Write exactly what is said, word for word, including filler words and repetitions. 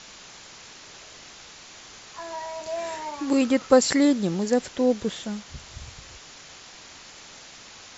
выйдет последним из автобуса